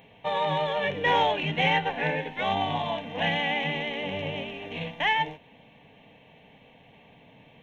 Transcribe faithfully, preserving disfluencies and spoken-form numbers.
Oh, no, you never heard of Broadway.